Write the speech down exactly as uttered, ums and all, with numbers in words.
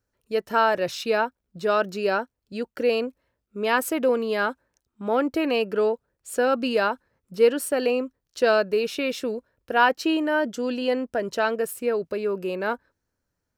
यथा Russia, Georgia, Ukraine, Macedonia, Montenegro, Serbia, Jerusalem च देशेषु प्राचीन जूलियन् पञ्चाङ्गस्य उपयोगेन